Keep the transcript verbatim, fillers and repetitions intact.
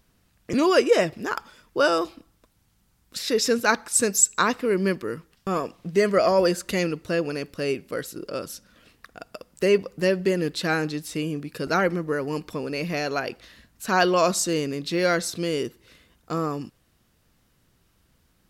You know what? Yeah, nah. Well, shit, since I since I can remember, um, Denver always came to play when they played versus us. Uh, they've they've been a challenging team because I remember at one point when they had like Ty Lawson and J R. Smith. Um,